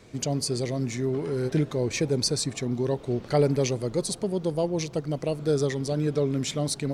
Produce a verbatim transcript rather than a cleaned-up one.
Przewodniczący zarządził tylko siedem sesji w ciągu roku kalendarzowego, co spowodowało, że tak naprawdę zarządzanie Dolnym Śląskiem